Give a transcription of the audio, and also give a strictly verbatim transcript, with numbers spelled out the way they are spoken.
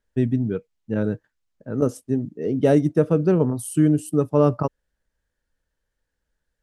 bilmiyorum. Yani, yani nasıl diyeyim, e, gel git yapabilirim ama suyun üstünde falan